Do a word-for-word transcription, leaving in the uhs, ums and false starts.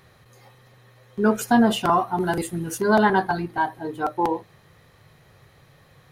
No obstant això, amb la disminució de la natalitat al Japó.